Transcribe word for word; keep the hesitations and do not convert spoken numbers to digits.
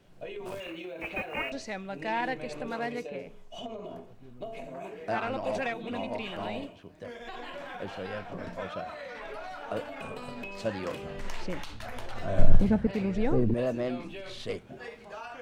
Us sembla que ara aquesta medalla què? Ara la posareu en una vitrina, oi? Això ja és una cosa seriosa. Sí. Us ha fet il·lusió? Primerament, sí.